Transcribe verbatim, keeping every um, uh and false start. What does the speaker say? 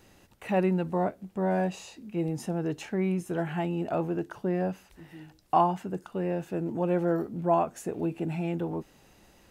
cutting the br brush, getting some of the trees that are hanging over the cliff, mm-hmm. off of the cliff, and whatever rocks that we can handle.